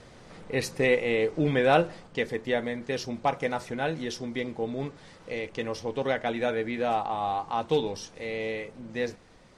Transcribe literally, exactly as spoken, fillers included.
este eh, humedal, que efectivamente es un parque nacional y es un bien común eh, que nos otorga calidad de vida a, a todos. Eh, desde